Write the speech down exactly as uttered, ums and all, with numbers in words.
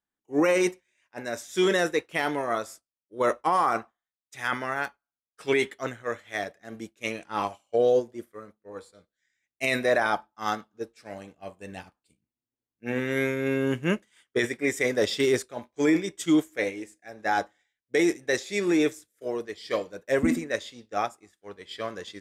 great. And as soon as the cameras were on, Tamara clicked on her head and became a whole different person. Ended up on the throwing of the napkin. Mm-hmm. Basically saying that she is completely two-faced and that that she lives for the show, that everything that she does is for the show, and that she's